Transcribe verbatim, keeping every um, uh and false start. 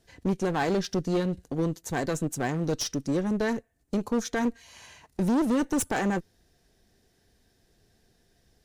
Mittlerweile studieren rund zweitausendzweihundert Studierende in Kufstein. Wie wird das bei einer